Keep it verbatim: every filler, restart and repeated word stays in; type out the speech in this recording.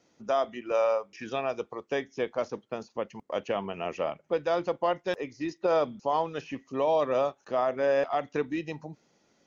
și zona de protecție ca să putem să facem acea amenajare. Pe de altă parte, există faună și floră care ar trebui din punct